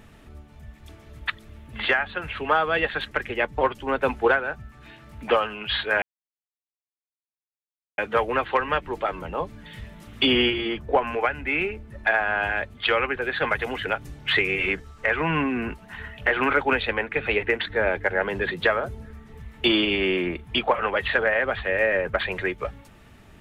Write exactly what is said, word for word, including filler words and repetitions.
ja s'ensumava, ja saps, perquè ja porto una temporada, doncs, eh, d'alguna forma apropant-me, no? I quan m'ho van dir, eh, jo la veritat és que em vaig emocionar. O sigui, és un, és un reconeixement que feia temps que, que realment desitjava, i, i quan ho vaig saber va ser, va ser increïble.